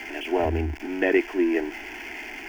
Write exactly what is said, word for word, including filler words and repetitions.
as well. I mean, medically and